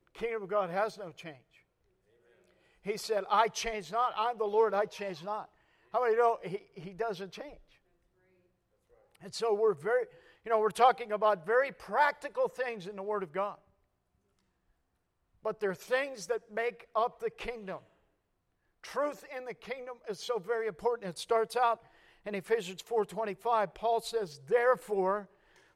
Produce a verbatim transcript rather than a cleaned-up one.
Kingdom of God has no change. He said, I change not. I'm the Lord, I change not. How many know he, he doesn't change? And so we're very, you know, we're talking about very practical things in the Word of God. But they're things that make up the kingdom. Truth in the kingdom is so very important. It starts out in Ephesians four twenty-five. Paul says, therefore,